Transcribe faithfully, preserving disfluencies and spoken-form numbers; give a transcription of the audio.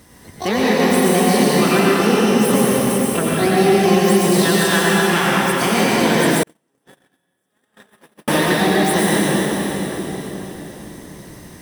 Their destination will unbelievable savings from premium gifts and outside flowers and